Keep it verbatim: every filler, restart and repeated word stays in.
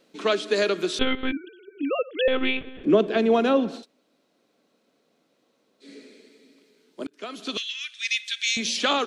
Crush the head of the serpent, not Mary, not anyone else. When it comes to the Lord, we need to be sharp.